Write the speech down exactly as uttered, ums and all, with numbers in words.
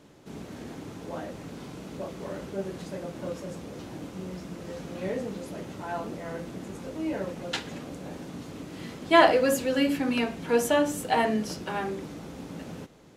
what what worked? Was it just like a process of years and years and years and just like trial and error consistently, or was it something there? Yeah, it was really for me a process, and um,